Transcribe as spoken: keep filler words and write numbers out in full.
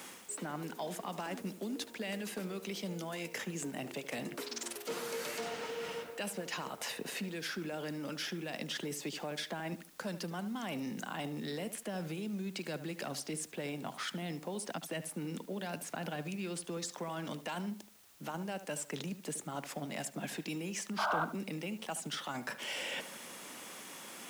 Maßnahmen aufarbeiten und Pläne für mögliche neue Krisen entwickeln. Das wird hart für viele Schülerinnen und Schüler in Schleswig-Holstein, könnte man meinen. Ein letzter wehmütiger Blick aufs Display, noch schnell einen Post absetzen oder zwei, drei Videos durchscrollen und dann wandert das geliebte Smartphone erstmal für die nächsten Stunden in den Klassenschrank.